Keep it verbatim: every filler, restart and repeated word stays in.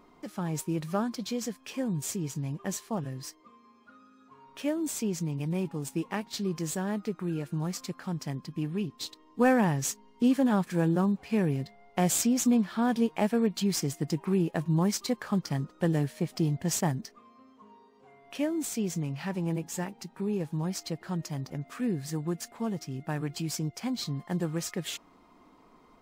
Identifies the advantages of kiln seasoning as follows. Kiln seasoning enables the actually desired degree of moisture content to be reached, whereas, even after a long period, air seasoning hardly ever reduces the degree of moisture content below fifteen percent. Kiln seasoning having an exact degree of moisture content improves a wood's quality by reducing tension and the risk of